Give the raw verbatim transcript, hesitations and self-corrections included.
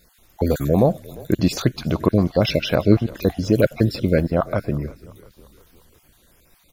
Au même moment, le district de Columbia cherchait à revitaliser la Pennsylvania Avenue.